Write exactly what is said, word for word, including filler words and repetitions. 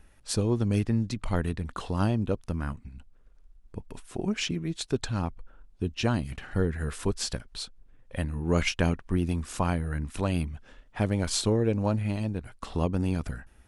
So the maiden departed and climbed up the mountain. But before she reached the top, the giant heard her footsteps, and rushed out breathing fire and flame, having a sword in one hand and a club in the other.